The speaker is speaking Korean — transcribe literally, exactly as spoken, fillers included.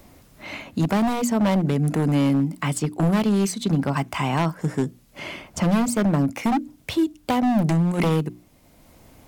입안에서만 맴도는 아직 옹알이 수준인 것 같아요. 흐흐. 정연쌤만큼 피, 땀, 눈물에